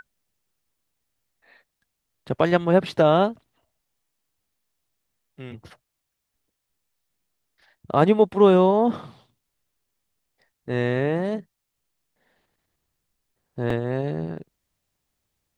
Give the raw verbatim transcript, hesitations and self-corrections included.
자, 빨리 한번 해봅시다. 음. 아니, 못 불어요. 네. 네.